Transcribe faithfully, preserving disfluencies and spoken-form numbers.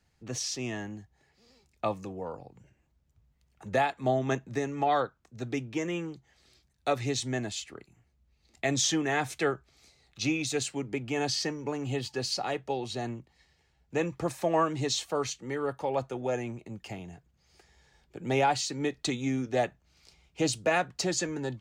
the sin of the world. That moment then marked the beginning of his ministry. And soon after, Jesus would begin assembling his disciples and then perform his first miracle at the wedding in Cana. But may I submit to you that his baptism in the